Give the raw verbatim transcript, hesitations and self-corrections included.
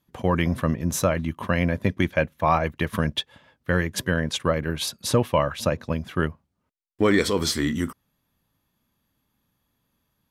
porting from inside Ukraine. I think we've had five different very experienced writers so far cycling through. Well, yes, obviously, you